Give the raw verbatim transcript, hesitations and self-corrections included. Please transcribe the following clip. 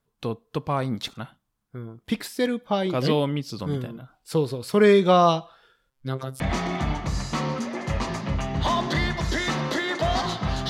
ドットパーインチかな。うん。ピクセルパーインチ。画像密度みたいな。うん、そうそう。それが、なんか、